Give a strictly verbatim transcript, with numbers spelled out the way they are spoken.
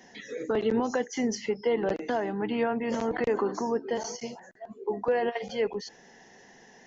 barimo Gatsinzi Fidèle watawe muri yombi n'urwego rw'ubutasi ubwo yari agiye gusura